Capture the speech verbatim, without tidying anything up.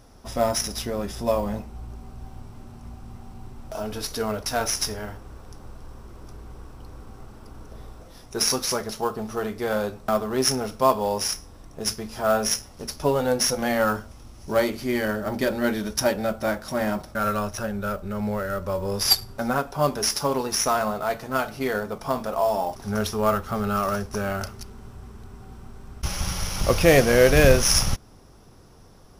how fast it's really flowing. I'm just doing a test here. This looks like it's working pretty good. Now the reason there's bubbles is because it's pulling in some air right here. I'm getting ready to tighten up that clamp. Got it all tightened up, no more air bubbles. And that pump is totally silent. I cannot hear the pump at all. And there's the water coming out right there. Okay, there it is.